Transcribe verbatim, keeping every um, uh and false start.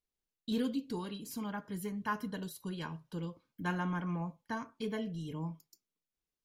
I roditori sono rappresentati dallo scoiattolo, dalla marmotta e dal ghiro.